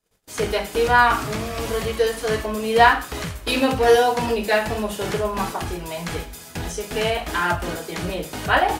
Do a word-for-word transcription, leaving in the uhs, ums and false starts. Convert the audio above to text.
Se te activa un rollito de esto de comunidad y me puedo comunicar con vosotros más fácilmente. Así que a por los diez mil, ¿vale?